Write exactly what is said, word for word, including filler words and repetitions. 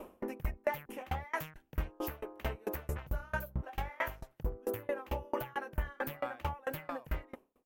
to get that cash. Shoot the players, love to blast. We spent a whole lot of time in the mall and in the city.